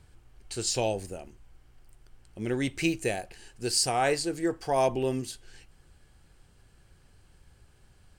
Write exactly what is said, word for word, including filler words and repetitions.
to solve them. I'm going to repeat that. The size of your problems